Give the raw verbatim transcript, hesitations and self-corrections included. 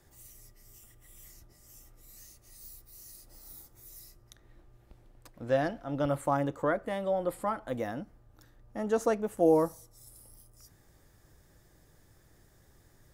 Then I'm going to find the correct angle on the front again, and just like before,